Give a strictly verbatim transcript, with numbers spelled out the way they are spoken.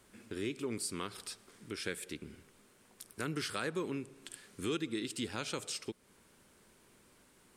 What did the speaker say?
Regelungsmacht beschäftigen. Dann beschreibe und würdige ich die Herrschaftsstruktur